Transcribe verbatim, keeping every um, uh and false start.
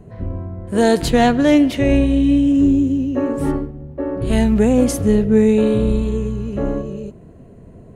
The trembling trees embrace the breeze.